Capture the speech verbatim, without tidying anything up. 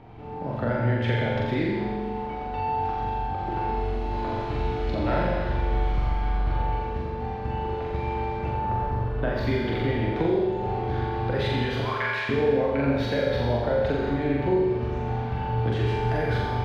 Walk around here and check out the view. Tonight. Nice view of the community pool. Basically just walk out the door, walk down the steps and walk out to the community pool, which is excellent.